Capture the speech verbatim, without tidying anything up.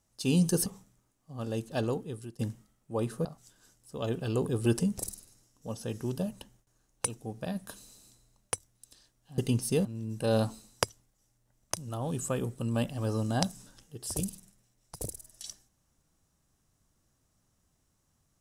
change the uh, like allow everything Wi-Fi. So I will allow everything. Once I do that, I'll go back settings here, and uh, now if I open my Amazon app, let's see.